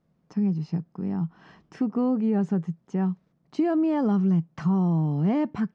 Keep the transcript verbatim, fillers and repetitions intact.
청해 주셨고요. 두 곡 이어서 듣죠. 주현미의 러브레터의 박